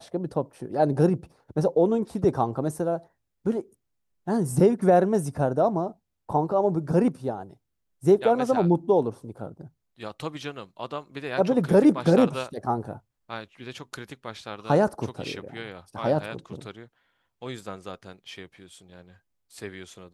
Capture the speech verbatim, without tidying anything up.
başka bir topçu. Yani garip. Mesela onunki de kanka mesela böyle yani zevk vermez Icardi ama kanka ama bir garip yani. Zevk Ya vermez ama mesela mutlu olursun Icardi. ya tabii canım adam bir de yani Ya böyle çok kritik garip garip maçlarda işte kanka. hayır, bir de çok kritik maçlarda Hayat çok iş kurtarıyor yapıyor yani. ya. İşte Aynen hayat hayat kurtarıyor. kurtarıyor. O yüzden zaten şey yapıyorsun yani. Seviyorsun adamı.